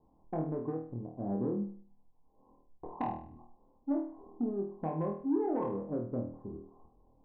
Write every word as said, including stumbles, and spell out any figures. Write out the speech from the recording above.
and the Gryphon added, "Come, let's hear some of your adventures."